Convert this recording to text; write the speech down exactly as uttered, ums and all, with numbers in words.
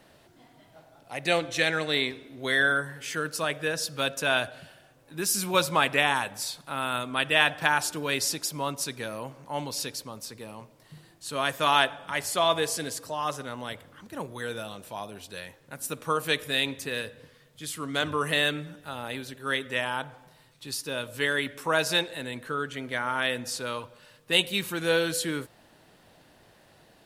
I don't generally wear shirts like this, but uh, this is, was my dad's. Uh, my dad passed away six months ago, almost six months ago. So I thought, I saw this in his closet, and I'm like, I'm going to wear that on Father's Day. That's the perfect thing to just remember him. Uh, he was a great dad, just a very present and encouraging guy. And so thank you for those who have